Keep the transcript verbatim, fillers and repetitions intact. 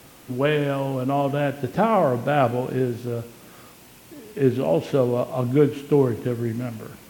whale and all that. The Tower of Babel is uh, is also a, a good story to remember.